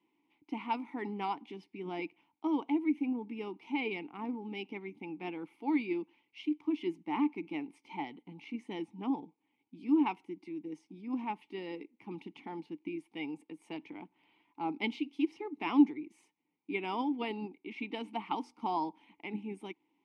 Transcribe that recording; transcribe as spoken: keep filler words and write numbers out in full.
to have her not just be like, oh, everything will be okay and I will make everything better for you, she pushes back against Ted and she says, no, you have to do this. You have to come to terms with these things, et cetera. Um, and she keeps her boundaries, you know, when she does the house call and he's like,